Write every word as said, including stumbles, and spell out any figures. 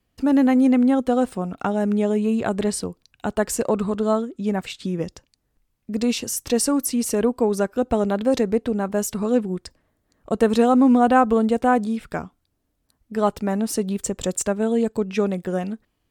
Tmen na ní neměl telefon, ale měl její adresu a tak se odhodlal ji navštívit. Když s třesoucí se rukou zaklepal na dveře bytu na West Hollywood, otevřela mu mladá blondětá dívka. Gladman se dívce představil jako Johnny Glynn